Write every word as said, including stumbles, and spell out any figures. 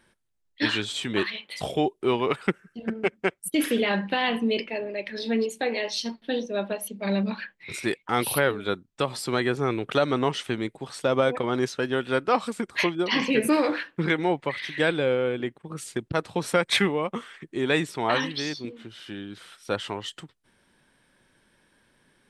Et je suis mais Arrête. trop heureux. Euh, Tu sais, c'est la base, Mercadona. Quand je vais en Espagne, à chaque fois, je dois passer par là-bas. C'est Je incroyable, suis... j'adore ce magasin. Donc là, maintenant, je fais mes courses là-bas comme un Espagnol. J'adore, c'est trop bien T'as parce que raison. vraiment au Portugal, euh, les courses, c'est pas trop ça, tu vois. Et là, ils sont Ah, arrivés, donc ok. je suis... ça change tout.